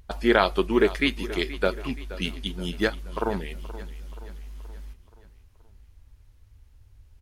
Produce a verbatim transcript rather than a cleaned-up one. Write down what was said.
ha attirato dure critiche da tutti i media romeni.